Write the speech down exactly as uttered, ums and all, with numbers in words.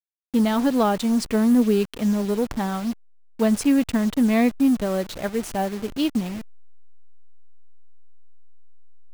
He now had lodgings during the week in the little town, whence he returned to Marygreen village every Saturday evening.